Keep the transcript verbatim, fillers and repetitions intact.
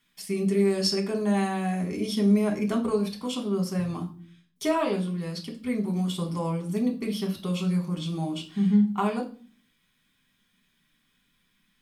διευθύντριες, έκανε, είχε μια, ήταν προοδευτικός σε αυτό το θέμα. Και άλλες δουλειές, και πριν που ήμουν στο ΔΟΛ, δεν υπήρχε αυτός ο διαχωρισμός. Mm-hmm. Αλλά